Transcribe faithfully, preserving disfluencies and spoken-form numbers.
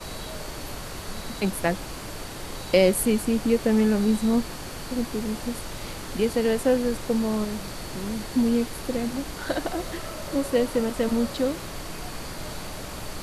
Exacto. Eh, sí, sí, yo también lo mismo. Como tú dices, diez cervezas es como mm, muy extremo. No sé, se me hace mucho.